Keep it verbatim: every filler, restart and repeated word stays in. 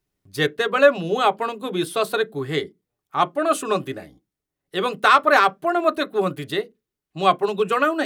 ଯେତେବେଳେ ମୁଁ ଆପଣଙ୍କୁ ବିଶ୍ୱାସରେ କୁହେ, ଆପଣ ଶୁଣନ୍ତି ନାହିଁ, ଏବଂ ତା'ପରେ ଆପଣ ମୋତେ କୁହନ୍ତି ଯେ ମୁଁ ଆପଣଙ୍କୁ ଜଣାଉନାହିଁ।